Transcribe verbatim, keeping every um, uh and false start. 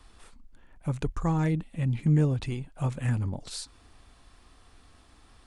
of the pride and humility of animals.